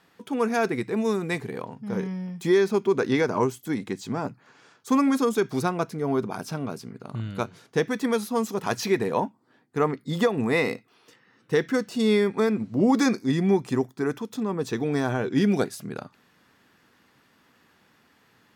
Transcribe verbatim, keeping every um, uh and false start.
소통을 해야 되기 때문에 그래요. 그러니까 음. 뒤에서 또 얘기가 나올 수도 있겠지만 손흥민 선수의 부상 같은 경우에도 마찬가지입니다. 음. 그러니까 대표팀에서 선수가 다치게 돼요. 그러면 이 경우에 대표팀은 모든 의무 기록들을 토트넘에 제공해야 할 의무가 있습니다.